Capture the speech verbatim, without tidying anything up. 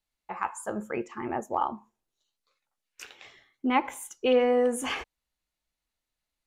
have some free time as well. Next is